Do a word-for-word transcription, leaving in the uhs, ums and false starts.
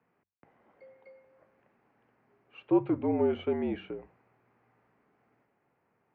Что ты думаешь о Мише?